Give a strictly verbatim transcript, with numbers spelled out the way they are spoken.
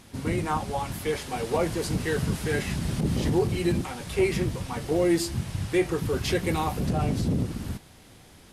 may not want fish. My wife doesn't care for fish. She will eat it on occasion, but my boys, they prefer chicken oftentimes.